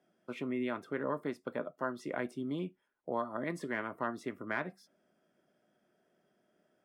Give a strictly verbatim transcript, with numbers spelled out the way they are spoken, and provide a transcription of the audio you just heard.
social media on Twitter or Facebook at Pharmacy I T Me, or our Instagram at Pharmacy Informatics.